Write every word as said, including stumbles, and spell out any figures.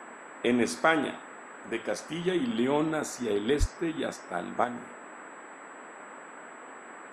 En España, de Castilla y León hacia el este y hasta Albania.